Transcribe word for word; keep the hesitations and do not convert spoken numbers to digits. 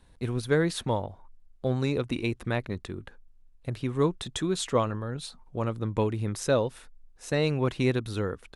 It was very small, only of the eighth magnitude, and he wrote to two astronomers, one of them Bode himself, saying what he had observed.